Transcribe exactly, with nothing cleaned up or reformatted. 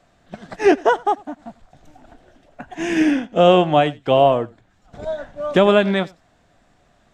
Oh my God. क्या बोला ने